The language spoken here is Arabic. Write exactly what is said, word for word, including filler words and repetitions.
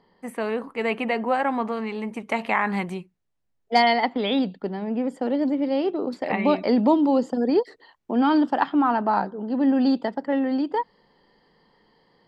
الصواريخ كده كده اجواء رمضان اللي انت بتحكي عنها دي. لا لا لا، في العيد كنا بنجيب الصواريخ دي في العيد، وس- الب- ايوه. البومب والصواريخ، ونقعد نفرقعهم على بعض، ونجيب اللوليتا، فاكره اللوليتا؟